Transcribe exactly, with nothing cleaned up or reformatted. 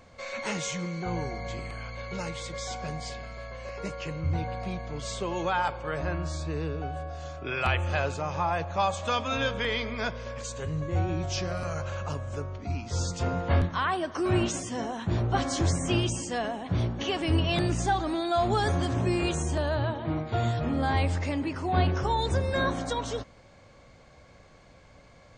As you know, dear, life's expensive. It can make people so apprehensive. Life has a high cost of living. It's the nature of the beast. I agree, sir, but you see, sir, giving in seldom lowers the fee, sir. Life can be quite cold enough, don't you